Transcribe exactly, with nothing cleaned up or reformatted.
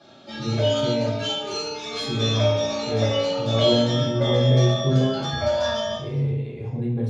Dije que si un buen vehículo eh, es una inversión